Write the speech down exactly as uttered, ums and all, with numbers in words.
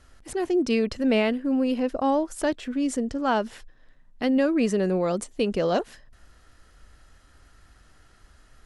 is nothing due to the man whom we have all such reason to love, and no reason in the world to think ill of.